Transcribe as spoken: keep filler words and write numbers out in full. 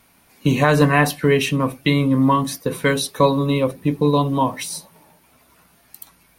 He has an aspiration of being amongst the first colony of people on Mars.